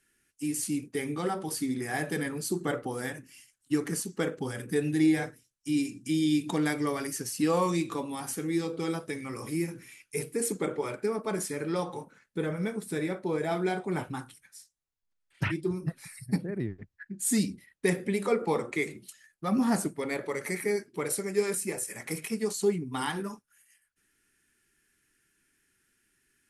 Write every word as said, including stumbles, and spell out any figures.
Y si tengo la posibilidad de tener un superpoder, ¿yo qué superpoder tendría? Y, y con la globalización y como ha servido toda la tecnología, este superpoder te va a parecer loco, pero a mí me gustaría poder hablar con las máquinas. Y tú, ¿En serio? sí, te explico el por qué. Vamos a suponer, por, es que, que- por eso que yo decía, ¿será que es que yo soy malo?